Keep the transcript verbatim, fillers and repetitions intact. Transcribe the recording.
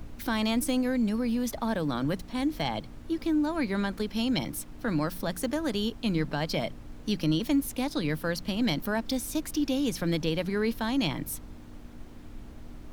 Financing your new or used auto loan with PenFed, you can lower your monthly payments for more flexibility in your budget. You can even schedule your first payment for up to sixty days from the date of your refinance.